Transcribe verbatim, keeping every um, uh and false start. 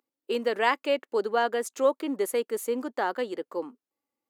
இந்த ரேக்கெட் பொதுவாக ஸ்ட்ரோக்கின் திசைக்கு செங்குத்தாக இருக்கும்.